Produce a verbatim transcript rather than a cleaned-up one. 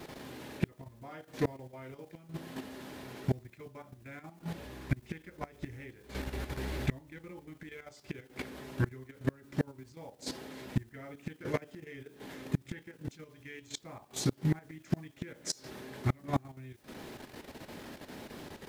Get up on the bike, throttle wide open, hold the kill button down, and kick it like you hate it. Don't give it a loopy-ass kick, or you'll get very poor results. You've got to kick it like you hate it, and kick it until the gauge stops. It might be twenty kicks. I don't know how many